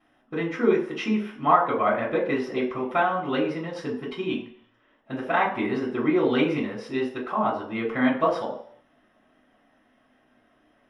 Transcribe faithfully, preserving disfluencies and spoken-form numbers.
But in truth the chief mark of our epoch is a profound laziness and fatigue; and the fact is that the real laziness is the cause of the apparent bustle.